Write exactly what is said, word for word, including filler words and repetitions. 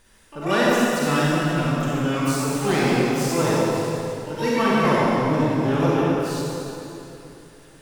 At last the time had come to announce the freeing of the slaves, that they might help in winning their liberties.